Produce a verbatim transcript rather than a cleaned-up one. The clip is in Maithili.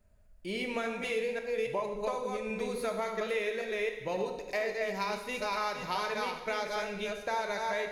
ई मंदिर बौद्ध हिंदू सभक लेल बहुत ऐतिहासिक आ धार्मिक प्रासंगिकता रखैत